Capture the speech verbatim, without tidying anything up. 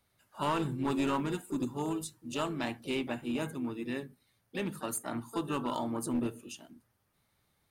حال مدیرعامل فودهولز جان مکی و هیئت مدیره نمیخواستند خود را به آمازون بفروشند.